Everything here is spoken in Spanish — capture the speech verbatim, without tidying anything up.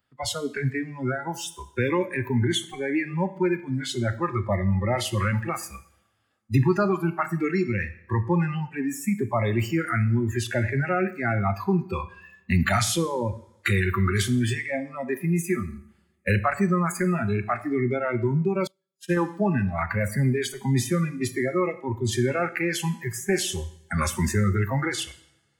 ha pasado el treinta y uno de agosto, pero el Congreso todavía no puede ponerse de acuerdo para nombrar su reemplazo. Diputados del Partido Libre proponen un plebiscito para elegir al nuevo fiscal general y al adjunto, en caso que el Congreso no llegue a una definición. El Partido Nacional y el Partido Liberal de Honduras se oponen a la creación de esta comisión investigadora por considerar que es un exceso en las funciones del Congreso.